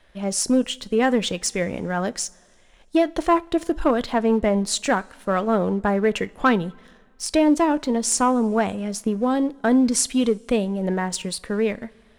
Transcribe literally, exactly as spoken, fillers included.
has smooched the other Shakespearean relics, yet the fact of the poet having been struck for a loan by Richard Quiney stands out in a solemn way as the one undisputed thing in the master's career,